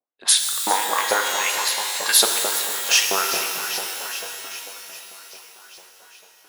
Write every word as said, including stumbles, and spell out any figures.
It's more discipline, discipline,